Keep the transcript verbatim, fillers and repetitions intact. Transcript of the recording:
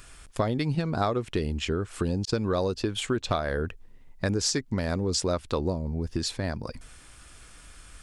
Finding him out of danger, friends and relatives retired, and the sick man was left alone with his family.